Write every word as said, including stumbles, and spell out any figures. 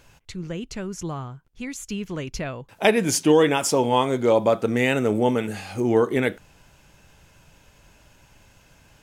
to Lehto's Law. Here's Steve Lehto. I did the story not so long ago about the man and the woman who were in a